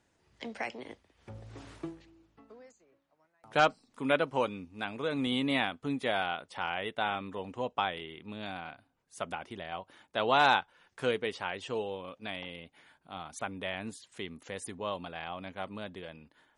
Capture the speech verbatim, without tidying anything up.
I'm pregnant. ครับคุณณัฐพลหนังเรื่องนี้เนี่ยเพิ่งจะฉายตามโรงทั่วไปเมื่อสัปดาห์ที่แล้วแต่ว่าเคยไปฉายโชว์ใน Sundance Film Festival มาแล้วนะครับเมื่อเดือน